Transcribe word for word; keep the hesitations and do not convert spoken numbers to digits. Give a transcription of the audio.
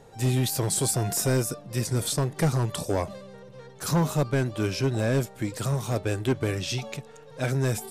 dix-huit cent soixante-seize à mille neuf cent quarante-trois. Grand rabbin de Genève puis grand rabbin de Belgique, Ernest